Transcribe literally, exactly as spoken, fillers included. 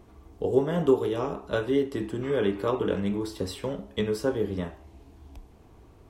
Romain Doria avait été tenu à l'écart de la négociation et ne savait rien.